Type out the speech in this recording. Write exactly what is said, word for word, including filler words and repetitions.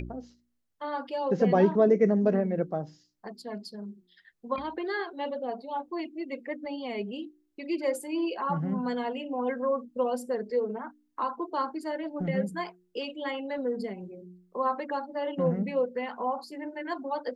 पास। हाँ क्या होता जैसे है ना। बाइक वाले के नंबर है हम्म, मेरे पास। अच्छा अच्छा। वहां पे ना मैं बताती हूँ आपको, इतनी दिक्कत नहीं आएगी, क्योंकि जैसे ही आप हम्म मनाली मॉल रोड क्रॉस करते हो ना, आपको काफी सारे होटल्स हम्म ना एक लाइन में मिल जाएंगे। वहाँ पे काफी सारे लोग हम्म भी होते हैं, ऑफ सीजन में ना बहुत